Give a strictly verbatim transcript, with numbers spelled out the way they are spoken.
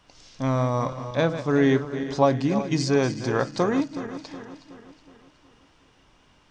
uh, every plugin is a directory,